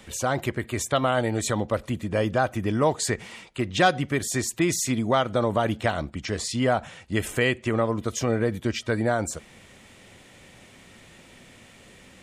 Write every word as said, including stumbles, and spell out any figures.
Anche perché stamane noi siamo partiti dai dati dell'Ocse che già di per sé stessi riguardano vari campi, cioè sia gli effetti e una valutazione del reddito di cittadinanza